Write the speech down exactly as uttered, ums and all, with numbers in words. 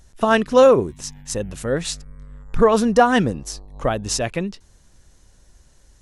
"Fine clothes," said the first. "Pearls and diamonds," cried the second.